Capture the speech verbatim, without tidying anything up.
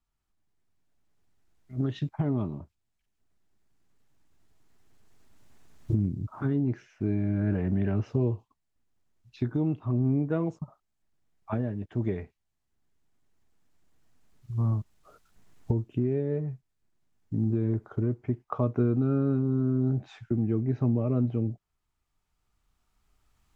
그러면 십팔만 원. 음, 하이닉스 램이라서 지금 당장 사... 아니 아니 두 개. 아, 거기에 이제 그래픽 카드는 지금 여기서 말한 정도